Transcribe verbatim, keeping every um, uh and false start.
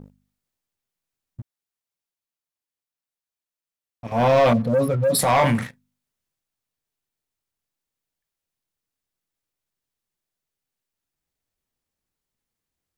اه، انت قصدك مرسى عمرو.